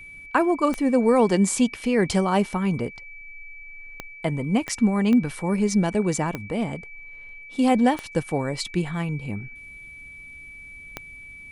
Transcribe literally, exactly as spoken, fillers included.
I will go through the world and seek fear till I find it." And the next morning, before his mother was out of bed, he had left the forest behind him.